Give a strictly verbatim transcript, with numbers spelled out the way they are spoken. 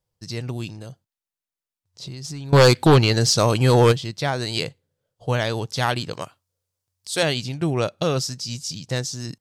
时间录音呢？其实是因为过年的时候，因为我有些家人也回来我家里了嘛。虽然已经录了二十几集，但是